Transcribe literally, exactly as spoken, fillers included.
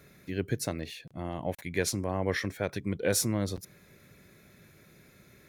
ihre Pizza nicht äh, aufgegessen, war aber schon fertig mit Essen. Und ist